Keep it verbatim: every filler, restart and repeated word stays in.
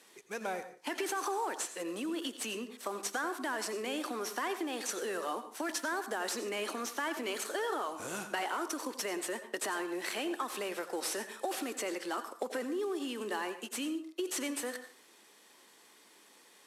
Met mij. Heb je het al gehoord? Een nieuwe i tien van twaalfduizend negenhonderdvijfennegentig euro voor twaalfduizend negenhonderdvijfennegentig euro. Huh? Bij Autogroep Twente betaal je nu geen afleverkosten of metallic lak op een nieuwe Hyundai i tien, i twintig...